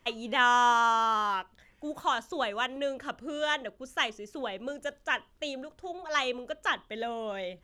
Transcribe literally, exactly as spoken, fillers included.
ไอ้ดอกกูขอสวยวันนึงค่ะเพื่อนเดี๋ยวกูใส่สวยๆมึงจะจัดธีมลูกทุ่งอะไรมึงก็จัดไปเลย